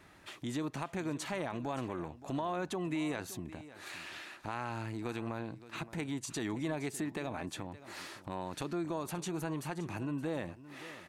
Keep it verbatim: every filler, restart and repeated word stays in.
이제부터 핫팩은 차에 양보하는 걸로. 고마워요 쫑디 하셨습니다. 아, 이거 정말 핫팩이 진짜 요긴하게 쓸 때가 많죠. 어, 저도 이거 삼칠구사님 사진 봤는데